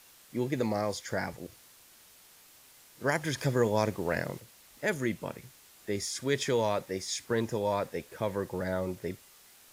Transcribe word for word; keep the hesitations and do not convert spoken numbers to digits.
You look at the miles traveled. The Raptors cover a lot of ground. Everybody. They switch a lot. They sprint a lot. They cover ground. They